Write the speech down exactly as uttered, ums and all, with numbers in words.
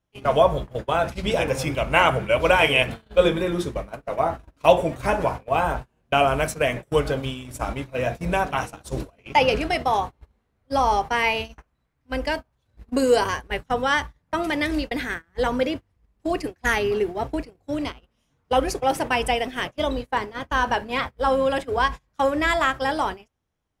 แต่ว่าผมผมว่าพี่พี่อาจจะชินกับหน้าผมแล้วก็ได้ไงก็เลยไม่ได้รู้สึกแบบนั้นแต่ว่าเขาคงคาดหวังว่าดารานักแสดงควรจะมีสามีภรรยาที่หน้าตาสวยแต่อย่างที่ไปบอกหล่อไปมันก็เบื่อหมายความว่าต้องมานั่งมีปัญหาเราไม่ได้พูดถึงใครหรือว่าพูดถึงคู่ไหนเรารู้สึกเราสบายใจต่างหากที่เรามีแฟนหน้าตาแบบเนี้ยเราเราถือว่าเขาน่ารักและหล่อใน